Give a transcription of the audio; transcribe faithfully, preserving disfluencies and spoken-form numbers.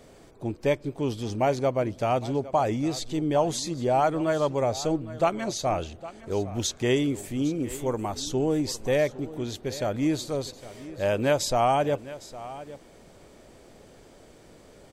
com técnicos dos mais gabaritados no país que me auxiliaram na elaboração da mensagem. Eu busquei, enfim, informações, técnicos, especialistas é, nessa área.